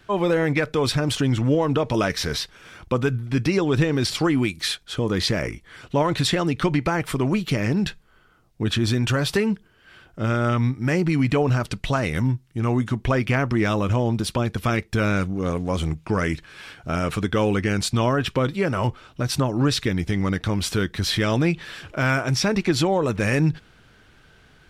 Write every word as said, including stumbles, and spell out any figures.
Over there and get those hamstrings warmed up, Alexis. But the the deal with him is three weeks, so they say. Lauren Koscielny could be back for the weekend, which is interesting. Um, maybe we don't have to play him. You know, we could play Gabriel at home, despite the fact, uh, well, it wasn't great uh, for the goal against Norwich. But, you know, let's not risk anything when it comes to Koscielny. Uh, and Santi Cazorla then.